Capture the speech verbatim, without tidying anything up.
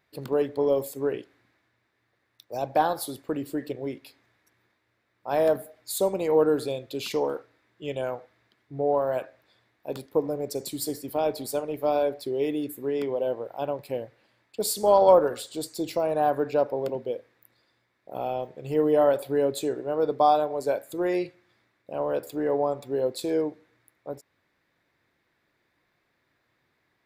can break below three. That bounce was pretty freaking weak. I have so many orders in to short, you know, more at, I just put limits at two sixty-five, two seventy-five, two eighty, three, whatever. I don't care. Just small orders, just to try and average up a little bit. Um, and here we are at three oh two. Remember the bottom was at three. Now we're at three oh one, three oh two.